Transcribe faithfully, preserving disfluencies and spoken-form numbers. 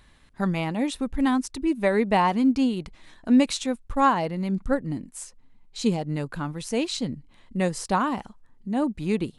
Her manners were pronounced to be very bad indeed, a mixture of pride and impertinence. She had no conversation, no style, no beauty.